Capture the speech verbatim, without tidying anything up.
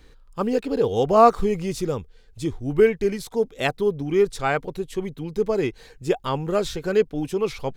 আমি একেবারে অবাক হয়ে গিয়েছিলাম যে হুবেল টেলিস্কোপ এত দূরের ছায়াপথের ছবি তুলতে পারে যে আমরা সেখানে পৌঁছানোর স্বপ্নও ভাবতে পারিনি!